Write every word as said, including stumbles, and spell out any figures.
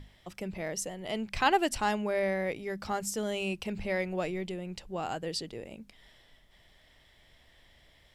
of comparison and kind of a time where you're constantly comparing what you're doing to what others are doing.